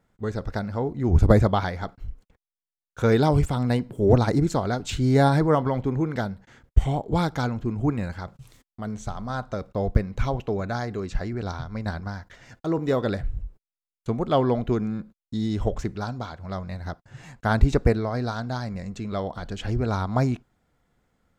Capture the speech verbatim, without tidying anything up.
บริษัทประกันเขาอยู่สบายๆครับเคยเล่าให้ฟังในโหหลายอีพิโซดแล้วเชียร์ให้พวกเราลงทุนหุ้นกันเพราะว่าการลงทุนหุ้นเนี่ยนะครับมันสามารถเติบโตเป็นเท่าตัวได้โดยใช้เวลาไม่นานมากอารมณ์เดียวกันเลยสมมุติเราลงทุนอีหกสิบล้านบาทของเราเนี่ยนะครับการที่จะเป็นร้อยล้านได้เนี่ยจริงๆเราอาจจะใช้เวลาไม่